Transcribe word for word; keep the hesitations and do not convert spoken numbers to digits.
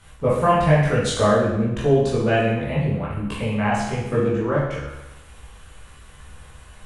The front entrance guard had been told to let in anyone who came asking for the director.